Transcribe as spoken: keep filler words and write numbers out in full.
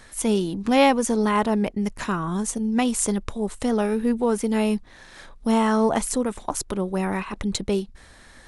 See, Blair was a lad I met in the cars, and Mason a poor fellow who was in a, well, a sort of hospital where I happened to be.